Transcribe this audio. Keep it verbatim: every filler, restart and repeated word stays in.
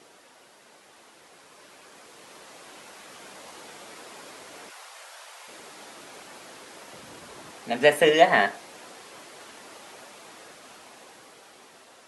Em ra sư á hả?